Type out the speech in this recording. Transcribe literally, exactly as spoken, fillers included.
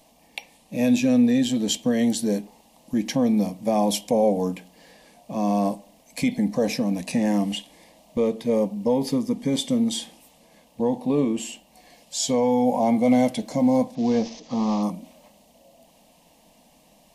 engine. These are the springs that return the valves forward, uh, keeping pressure on the cams. But uh, both of the pistons broke loose, so I'm going to have to come up with uh,